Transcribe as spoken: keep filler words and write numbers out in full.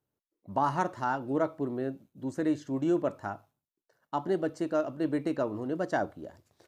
बाहर था, गोरखपुर में दूसरे स्टूडियो पर था, अपने बच्चे का अपने बेटे का उन्होंने बचाव किया है।